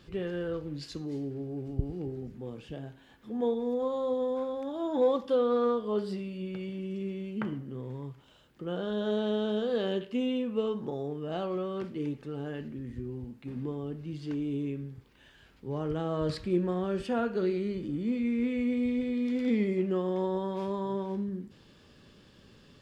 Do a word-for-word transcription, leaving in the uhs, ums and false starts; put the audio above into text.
Plaintivement vers le déclin du jour qui me disait voilà ce qui me chagrine.